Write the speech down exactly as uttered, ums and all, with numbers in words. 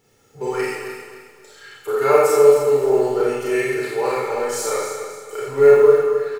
Believe. For God so loved the world that he gave his one and only Son, that whoever